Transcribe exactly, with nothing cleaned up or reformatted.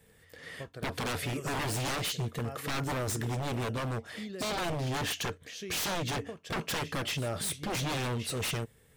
Potrafi rozjaśnić ten kwadrans, gdy nie wiadomo, ile jeszcze przyjdzie poczekać na spóźniającą się